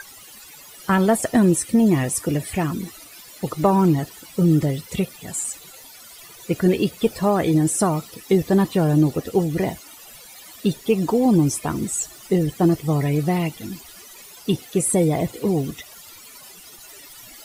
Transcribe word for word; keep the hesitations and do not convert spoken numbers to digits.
Allas önskningar skulle fram och barnet undertryckas. Det kunde icke ta i en sak utan att göra något orätt. Icke gå någonstans utan att vara i vägen. Icke säga ett ord